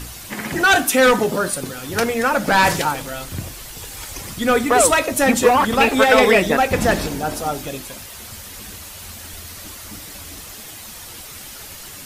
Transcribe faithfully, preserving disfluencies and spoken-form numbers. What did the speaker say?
You're not a terrible person, bro. You know what I mean? You're not a bad guy, bro. You know, you bro, just like attention. You, you like, yeah, yeah, no yeah. You like attention. That's what I was getting to.